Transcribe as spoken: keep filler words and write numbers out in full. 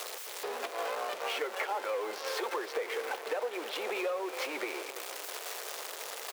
Chicago's Superstation, W G B O T V.